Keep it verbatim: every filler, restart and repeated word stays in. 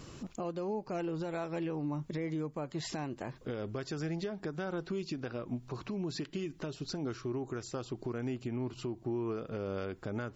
او د و کالو زرا غلومه ریډیو پاکستان ته. بچا زرینجان کدا راتوي چې د پښتو موسیقي تاسو څنګه شروع کړه؟ تاسو کورنۍ کې نور څوک کنه